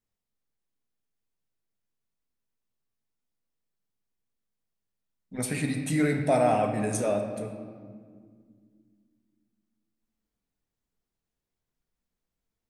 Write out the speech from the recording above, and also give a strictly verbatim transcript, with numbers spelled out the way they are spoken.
Una specie di tiro imparabile, esatto.